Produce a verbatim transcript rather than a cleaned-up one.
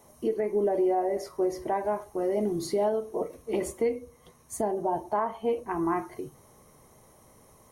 irregularidades, Juez Fraga fue denunciado por este salvataje a Macri.